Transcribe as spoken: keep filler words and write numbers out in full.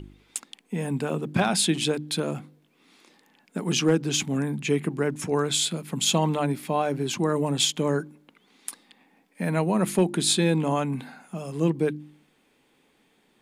And uh, the passage that uh, that was read this morning, Jacob read for us uh, from Psalm ninety-five, is where I want to start. And I want to focus in on a little bit